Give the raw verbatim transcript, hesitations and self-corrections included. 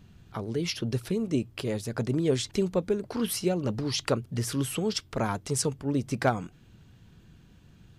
A Lesto defende que as academias têm um papel crucial na busca de soluções para a atenção política.